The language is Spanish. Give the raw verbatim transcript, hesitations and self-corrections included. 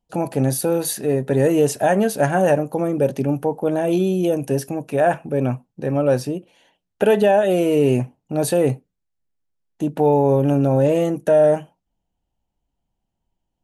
como que en estos eh, periodos de diez años, ajá, dejaron como de invertir un poco en la I A, entonces como que, ah, bueno, démoslo así. Pero ya, eh, no sé, tipo en los noventa.